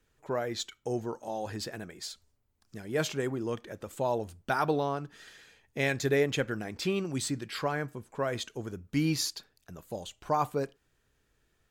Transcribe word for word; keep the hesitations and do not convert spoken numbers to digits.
Christ over all his enemies. Now, yesterday we looked at the fall of Babylon, and today in chapter nineteen, we see the triumph of Christ over the beast and the false prophet.